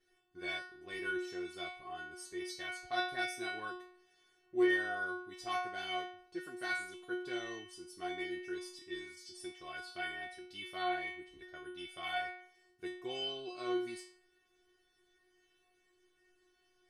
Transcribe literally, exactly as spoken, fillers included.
that later shows up on the Spacecast Podcast Network, where we talk about different facets of crypto. Since my main interest is decentralized finance or DeFi, we tend to cover DeFi. The goal of these